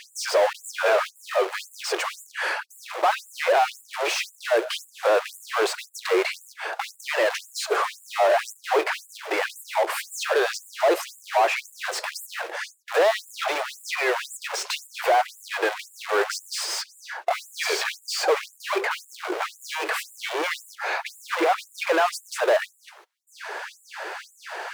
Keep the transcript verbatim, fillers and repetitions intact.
So, uh, situation. But uh, we should uh, keep uh, the person dating candidates who are boycotting the N F L for this life in Washington, Wisconsin. Then the year just evaporated and for so boycott the league for years. The announced today.